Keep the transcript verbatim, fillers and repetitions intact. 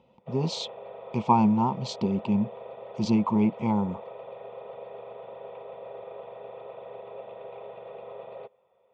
This, if I am not mistaken, is a great error.